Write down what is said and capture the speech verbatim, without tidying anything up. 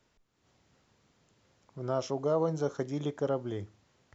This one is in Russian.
в нашу гавань заходили корабли